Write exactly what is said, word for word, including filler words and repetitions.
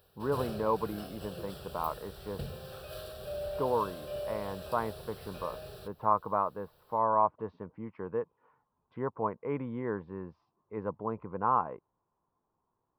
really nobody even thinks about. It's just stories and science fiction books that talk about this far off distant future that, to your point, eighty years is is a blink of an eye.